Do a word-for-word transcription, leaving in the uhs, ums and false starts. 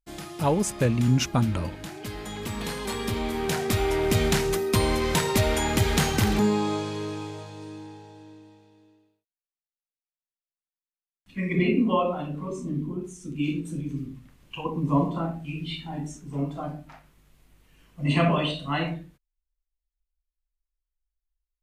aus Berlin-Spandau. Ich bin gebeten worden, einen kurzen Impuls zu geben zu diesem Toten Sonntag, Ewigkeitssonntag. Und ich habe euch drei